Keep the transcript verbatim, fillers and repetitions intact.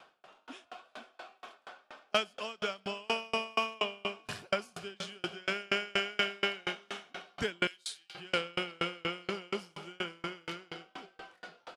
از آدما خسته شده دلش شکسته